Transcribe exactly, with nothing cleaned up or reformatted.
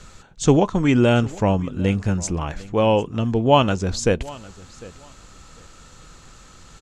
So what can we learn from Lincoln's life? Well, number one, as I've said,